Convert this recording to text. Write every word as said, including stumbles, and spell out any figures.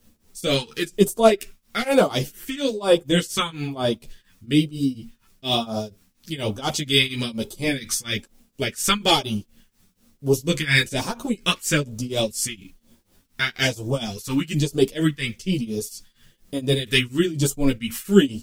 So it's it's like, I don't know. I feel like there's some like maybe uh you know gacha game uh, mechanics like like somebody was looking at it and said, how can we upsell the D L C a- as well so we can just make everything tedious, and then if they really just want to be free,